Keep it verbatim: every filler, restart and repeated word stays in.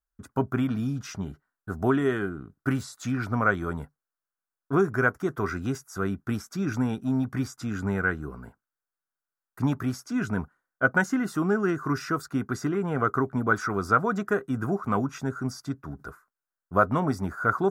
поприличней, в более престижном районе. В их городке тоже есть свои престижные и непрестижные районы. К непрестижным относились унылые хрущевские поселения вокруг небольшого заводика и двух научных институтов. В одном из них Хохлов